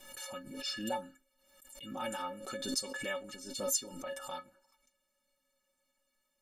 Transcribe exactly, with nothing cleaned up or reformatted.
von Schlamm im Anhang könnte zur Klärung der Situation beitragen.